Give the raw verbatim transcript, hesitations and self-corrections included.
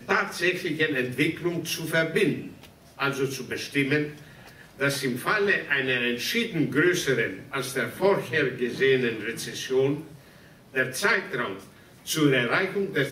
tatsächlichen Entwicklung zu verbinden, also zu bestimmen, dass im Falle einer entschieden größeren als der vorher gesehenen Rezession der Zeitraum zur Erreichung des